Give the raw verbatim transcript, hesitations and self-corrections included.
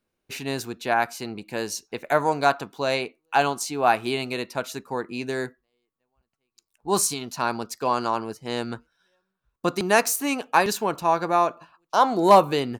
is with Jackson, because if everyone got to play, I don't see why he didn't get to touch the court either. We'll see in time what's going on with him. But the next thing I just want to talk about, I'm loving